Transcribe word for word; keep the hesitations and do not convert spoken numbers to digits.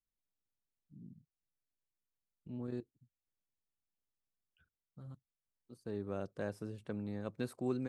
मुझे हाँ, तो सही बात है, ऐसा सिस्टम नहीं है अपने स्कूल में।